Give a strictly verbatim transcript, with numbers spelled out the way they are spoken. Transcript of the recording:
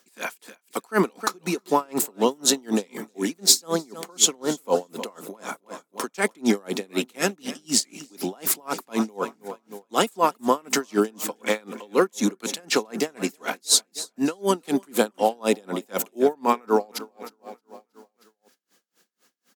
theft. A criminal could be applying for loans in your name or even selling your personal info on the dark web. Protecting your identity can be easy with LifeLock by Norton. LifeLock monitors your info and alerts you to potential identity threats. No one can prevent all identity theft or monitor all